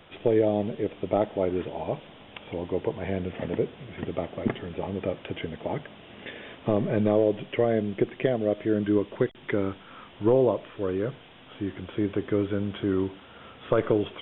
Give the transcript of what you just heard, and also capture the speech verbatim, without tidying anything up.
display on if the backlight is off. So I'll go put my hand in front of it. You see the backlight turns on without touching the clock. Um, and now I'll try and get the camera up here and do a quick uh, roll up for you, so you can see that it goes into cycles